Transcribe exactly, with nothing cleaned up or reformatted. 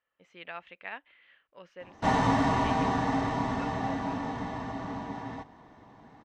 i Sydafrika. Och sen